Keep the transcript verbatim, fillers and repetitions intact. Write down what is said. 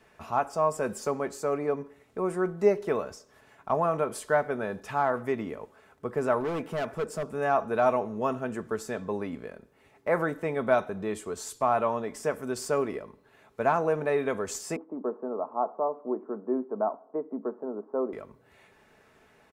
Hot sauce had so much sodium, it was ridiculous. I wound up scrapping the entire video because I really can't put something out that I don't one hundred percent believe in. Everything about the dish was spot on except for the sodium, but I eliminated over sixty percent of the hot sauce, which reduced about fifty percent of the sodium.